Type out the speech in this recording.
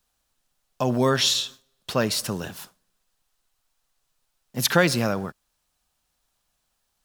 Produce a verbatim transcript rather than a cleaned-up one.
a worse place to live. It's crazy how that works.